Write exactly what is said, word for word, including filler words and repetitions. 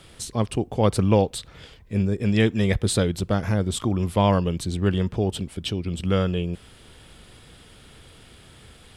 I've talked quite a lot in the in the opening episodes about how the school environment is really important for children's learning.